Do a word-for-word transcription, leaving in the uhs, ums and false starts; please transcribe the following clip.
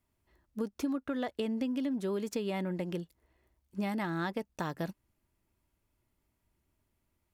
ബുദ്ധിമുട്ടുള്ള എന്തെങ്കിലും ജോലി ചെയ്യാനുണ്ടെങ്കിൽ ഞാൻ ആകെ തകർ